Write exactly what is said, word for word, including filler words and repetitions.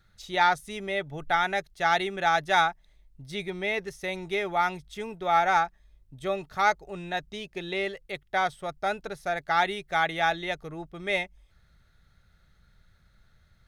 छिआसीमे भूटानक चारिम राजा जिगमेद सेंगे वाङछ्युग द्वारा जोङ्खाक उन्नतिक लेल एकटा स्वतन्त्र सरकारी कार्यालयक रूपमे